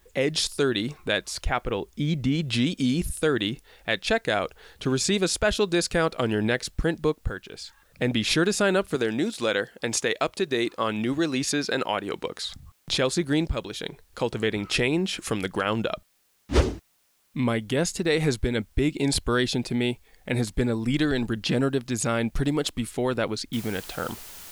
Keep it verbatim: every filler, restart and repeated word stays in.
EDGE thirty, that's capital E D G E thirty, at checkout to receive a special discount on your next print book purchase. And be sure to sign up for their newsletter and stay up to date on new releases and audiobooks. Chelsea Green Publishing, cultivating change from the ground up. My guest today has been a big inspiration to me and has been a leader in regenerative design pretty much before that was even a term.